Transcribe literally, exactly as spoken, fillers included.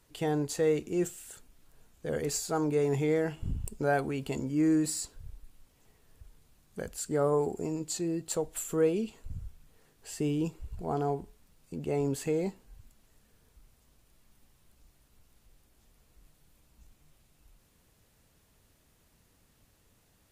can say if there is some game here that we can use. Let's go into top three, see one of the games here.